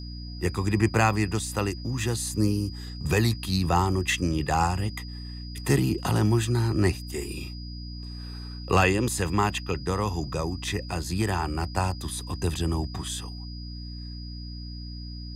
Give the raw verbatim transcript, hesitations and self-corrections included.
jako kdyby právě dostali úžasný, veliký vánoční dárek, který ale možná nechtějí. Liam se vmáčkl do rohu gauče a zírá na tátu s otevřenou pusou.